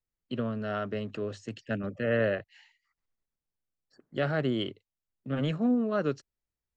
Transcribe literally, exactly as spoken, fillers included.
いろんな勉強をしてきたので、やはり、ま、日本はどっち